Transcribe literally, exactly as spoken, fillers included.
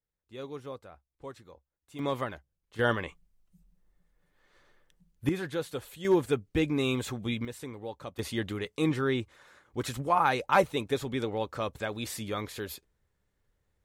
Diogo Jota, Portugal. Timo Werner, Germany. These are just a few of the big names who will be missing the World Cup this year due to injury, which is why I think this will be the World Cup that we see youngsters